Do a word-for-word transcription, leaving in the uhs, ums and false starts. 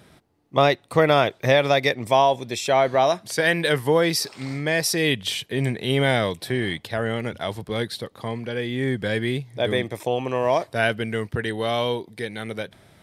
Mate, Quino, how do they get involved with the show, brother? Send a voice message in an email to carryon at alpha blokes dot com dot a u, baby. They've doing, been performing all right? They have been doing pretty well, getting under that